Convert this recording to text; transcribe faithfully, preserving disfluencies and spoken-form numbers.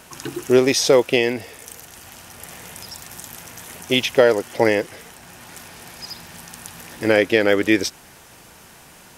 really soak in each garlic plant. And I, again, I would do this